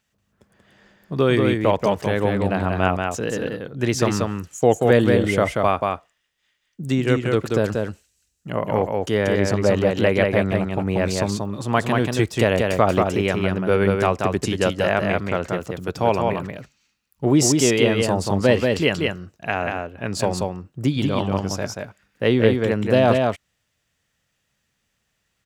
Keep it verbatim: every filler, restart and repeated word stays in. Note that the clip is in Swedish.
Och då har vi, vi pratat om flera gånger det här med att, att det är liksom, som folk, folk väljer att köpa dyrare, dyrare produkter, produkter ja, och, och eh, liksom väljer att lägga pengarna, pengarna på mer som, som, som man kan, man kan uttrycka det kvalitet, men det behöver inte alltid betyda att det är mer kvalitet för att du betalar mer. mer. Och whisky, och whisky är en sån som, som verkligen är en sån, en sån deal, om man ska säga. säga. Det är ju det verkligen, verkligen där